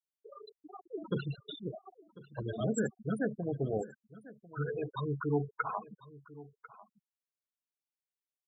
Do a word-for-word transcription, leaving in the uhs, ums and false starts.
なぜ、なぜそもそも、なぜそもそもパンクロッカー、パンクロッカー。